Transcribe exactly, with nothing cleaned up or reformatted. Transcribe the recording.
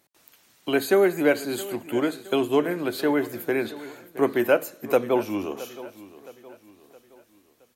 Les seves diverses estructures els donen les seves diferents propietats i també els usos.